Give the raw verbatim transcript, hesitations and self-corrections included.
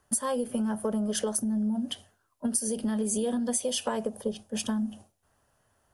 Zeigefinger vor den geschlossenen Mund, um zu signalisieren, dass hier Schweigepflicht bestand.